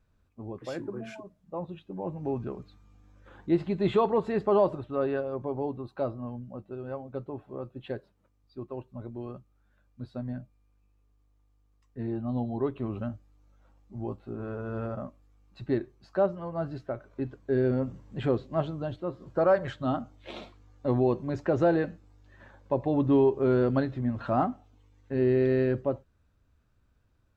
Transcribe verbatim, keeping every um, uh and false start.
Вот, спасибо, поэтому большое. В данном случае это можно было делать. Если какие-то еще вопросы есть, пожалуйста, господа, я по поводу сказанного, это, я готов отвечать. В силу того, что как бы, мы с вами э, на новом уроке уже. Вот. Э, теперь, сказано у нас здесь так. Это, э, еще раз, наша, значит, вторая мишна. Вот, мы сказали по поводу э, молитвы Минха. Э, под